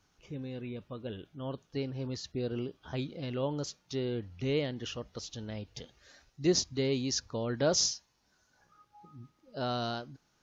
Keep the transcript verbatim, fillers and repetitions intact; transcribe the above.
കെമേറിയ പകൽ, northern ഹെമിസ്ഫിയറിൽ high longest day and shortest night. This day is called as